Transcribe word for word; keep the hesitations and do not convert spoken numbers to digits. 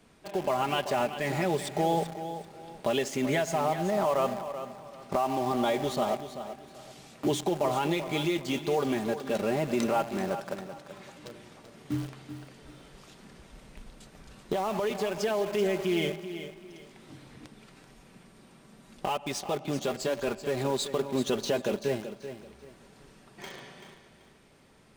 को बढ़ाना चाहते हैं, उसको पहले सिंधिया साहब ने और अब राम मोहन नायडू साहब उसको बढ़ाने के लिए जी तोड़ मेहनत कर रहे हैं, दिन रात मेहनत कर रहे हैं। यहां बड़ी चर्चा होती है कि आप इस पर क्यों चर्चा करते हैं, उस पर क्यों चर्चा करते हैं।